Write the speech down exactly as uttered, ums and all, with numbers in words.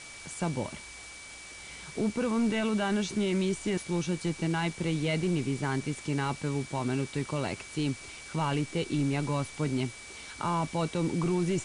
Sabor. U prvom delu današnje emisije slušat ćete najpre jedini vizantijski napev u pomenutoj kolekciji, Hvalite imja Gospodnje, a potom gruzijski